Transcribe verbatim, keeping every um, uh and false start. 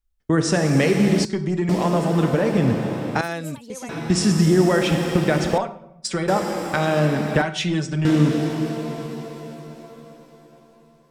We were saying maybe this could be the new Anna van der Breggen, and this is the year where she took that spot straight up, and that she is the new